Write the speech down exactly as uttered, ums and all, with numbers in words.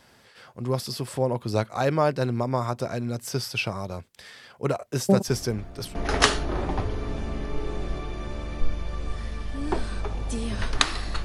Und du hast es so vorhin auch gesagt, einmal, deine Mama hatte eine narzisstische Ader. Oder ist Narzisstin. Das